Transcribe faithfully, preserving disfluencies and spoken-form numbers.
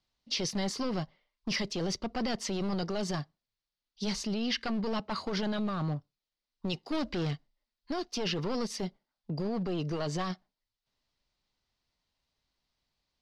Честное слово, не хотелось попадаться ему на глаза. Я слишком была похожа на маму. Не копия, но те же волосы, губы и глаза.